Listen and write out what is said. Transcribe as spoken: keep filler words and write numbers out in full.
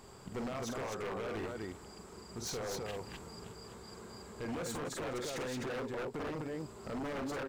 the mascot already. already. So, so, and this one's got a strange opening. I'm not